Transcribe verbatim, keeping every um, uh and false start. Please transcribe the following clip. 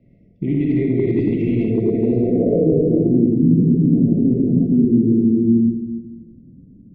Люди требуют обеспечения организма